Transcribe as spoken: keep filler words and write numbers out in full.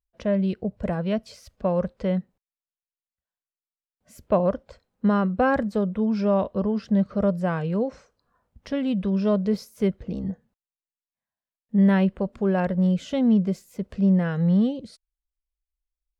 zaczęli uprawiać sporty. Sport ma bardzo dużo różnych rodzajów, czyli dużo dyscyplin. Najpopularniejszymi dyscyplinami